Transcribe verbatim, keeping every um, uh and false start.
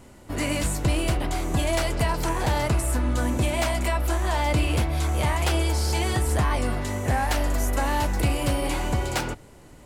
Весь мир не говори со мной, не говори. Я исчезаю, раз, два, три.